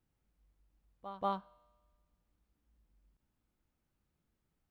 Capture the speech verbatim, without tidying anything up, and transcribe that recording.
八。